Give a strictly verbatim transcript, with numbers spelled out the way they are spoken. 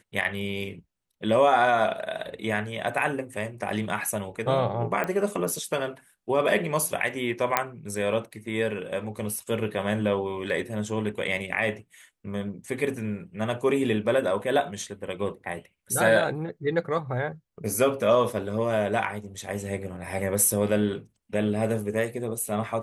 يعني اللي هو آه، يعني اتعلم، فاهم، تعليم احسن اه وكده، اه وبعد كده خلاص اشتغل. وهبقى اجي مصر عادي طبعا، زيارات كتير، آه، ممكن استقر كمان لو لقيت هنا شغل كوي- يعني عادي. م- فكرة ان إن انا كوري للبلد او كده، لا مش للدرجات دي، عادي بس. لا لا، ن- دي نكرهها يعني. بالظبط اه، فاللي هو لا عادي، مش عايز اهاجر ولا حاجة، بس هو ده ال... ده الهدف بتاعي كده، بس انا حاطط